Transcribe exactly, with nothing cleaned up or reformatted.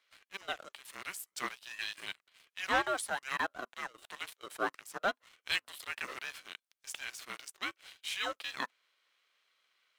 إما أكل فارس جاري की गई है। ईरान और सऊदी अरब अपने मुख्तलिफ मफाद के सबब एक दूसरे के हरीफ हैं, इसलिए इस फहरिस्त में शियों की